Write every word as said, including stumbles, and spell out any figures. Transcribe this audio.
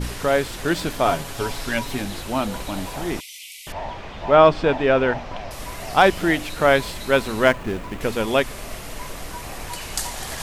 Christ crucified, First Corinthians one twenty-three. Well, said the other, I preach Christ resurrected because I like